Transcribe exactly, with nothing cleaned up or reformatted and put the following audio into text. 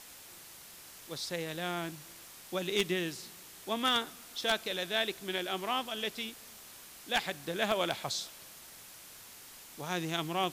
والسيلان والإيدز وما شاكل ذلك من الأمراض التي لا حد لها ولا حصر. وهذه أمراض